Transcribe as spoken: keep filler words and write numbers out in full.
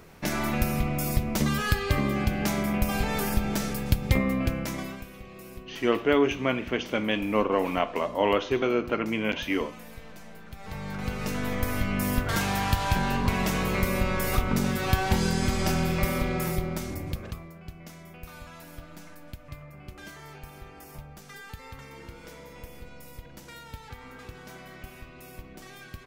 Si el preu és manifestament no raonable o la seva determinació